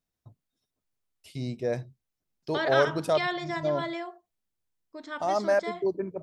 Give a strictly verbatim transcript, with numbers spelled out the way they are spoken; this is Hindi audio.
ठीक है। तो और और कुछ आप क्या ले जाने वाले हो? कुछ आपने हाँ, मैं सोचा भी है? दो तीन कप